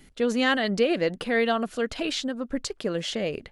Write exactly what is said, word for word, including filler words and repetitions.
Josiana and David carried on a flirtation of a particular shade.